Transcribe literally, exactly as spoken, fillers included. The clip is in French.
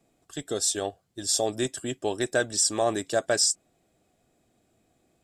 Précaution, ils sont détruits pour rétablissement des capacités.